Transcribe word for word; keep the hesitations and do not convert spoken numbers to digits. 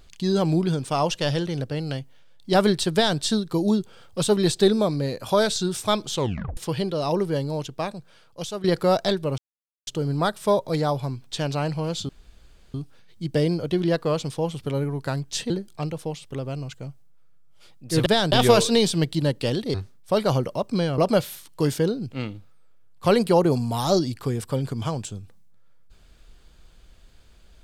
givet ham muligheden for at afskære halvdelen af banen af. Jeg vil til hver en tid gå ud, og så vil jeg stille mig med højre side frem, som forhindrede aflevering over til bakken, og så vil jeg gøre alt, hvad der står i min magt for, at jage ham til hans egen højre side i banen, og det vil jeg gøre som forsvarsspiller, det kan du gange til andre forsvarsspillere, hvad den også gør. Det er værd, derfor er sådan en som Gina Galde. Mm. Folk har holdt op med, og op med at f- gå i fælden. Mm. Kolding gjorde det jo meget i K F Kolding København-tiden.